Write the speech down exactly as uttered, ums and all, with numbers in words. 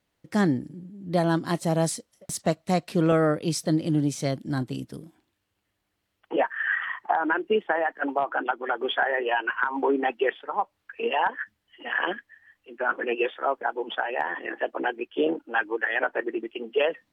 kan dalam acara Spectacular Eastern Indonesia nanti itu? Ya, uh, nanti saya akan bawakan lagu-lagu saya yang Amboina Jazz Rock, ya, ya. Itu Amboina Jazz Rock, album saya yang saya pernah bikin lagu daerah tapi dibikin jazz.